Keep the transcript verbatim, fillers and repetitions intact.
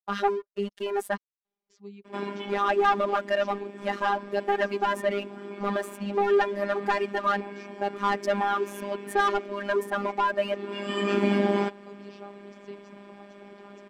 व्यायाममकरवमुद्यहाद्गतरविवासरे मम सीमोल्लङ्घनं कारितवान् तथा च मां सोत्साहपूर्णं समपादयत्